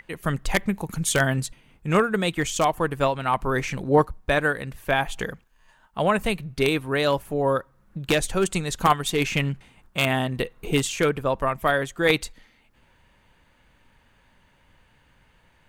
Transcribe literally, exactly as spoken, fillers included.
from technical concerns in order to make your software development operation work better and faster. I want to thank Dave Rael for guest hosting this conversation, and his show Developer on Fire is great.